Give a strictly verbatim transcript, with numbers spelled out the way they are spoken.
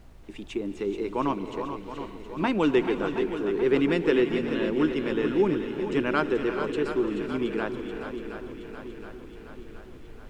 eficienței economice. Mai mult decât atât, evenimentele din ultimele luni generate de procesul imigrației